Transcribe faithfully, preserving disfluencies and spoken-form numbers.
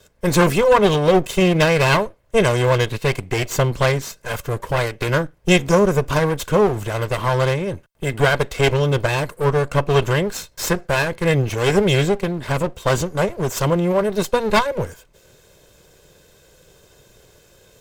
And so if you wanted a low-key night out, you know, you wanted to take a date someplace after a quiet dinner, you'd go to the Pirates Cove down at the Holiday Inn. You'd grab a table in the back, order a couple of drinks, sit back and enjoy the music and have a pleasant night with someone you wanted to spend time with.